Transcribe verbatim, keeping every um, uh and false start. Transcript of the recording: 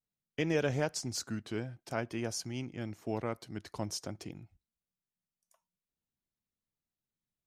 In ihrer Herzensgüte teilte Jasmin ihren Vorrat mit Konstantin.